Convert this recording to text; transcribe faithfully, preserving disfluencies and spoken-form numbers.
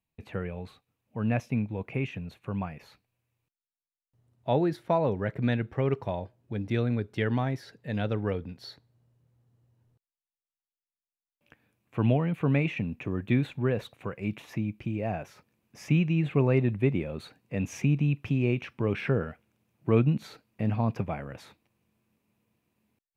materials or nesting locations for mice. Always follow recommended protocol when dealing with deer mice and other rodents. For more information to reduce risk for H C P S, see these related videos and C D P H brochure, Rodents and Hantavirus.